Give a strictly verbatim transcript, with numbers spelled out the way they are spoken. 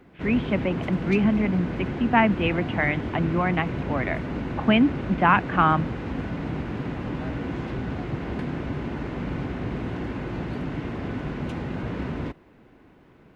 Free shipping and three hundred sixty-five day returns on your next order. Quince dot com.